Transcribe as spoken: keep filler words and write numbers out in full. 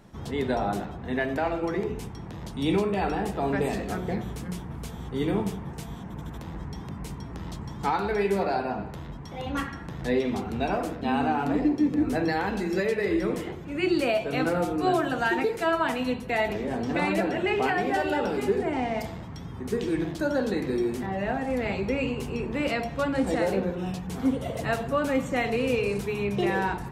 ഇത് ആല. രണ്ടാളും കൂടി ഈനുവിന്റെ ആണ് കൗണ്ട് ചെയ്യാൻ. ഓക്കെ, ഈനു ആളിന്റെ പേര് പറ. ആരാണ്? റീമ. അന്നേരം ഞാനാണ്. എന്നാൽ ഞാൻ ഡിസൈഡ് ചെയ്യും. ഇതില്ലേ എപ്പോ ഉള്ളത് അനക്കാ പണി കിട്ടാൻ. ഇത് എടുത്തതല്ലേ ഇത്. അതാ പറയുന്നേ. ഇത് ഇത് എപ്പോന്ന് വെച്ചാല് എപ്പോന്ന് വെച്ചാല് പിന്നെ